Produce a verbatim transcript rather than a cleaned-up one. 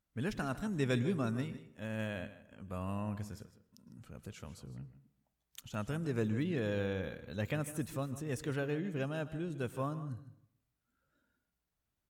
Mais là, j'étais en train d'évaluer, mon nez. Euh, bon, qu'est-ce que c'est ça? Il faudrait peut-être que je ferme ça, oui. J'étais en train d'évaluer euh, la quantité de fun. T'sais. Est-ce que j'aurais eu vraiment plus de fun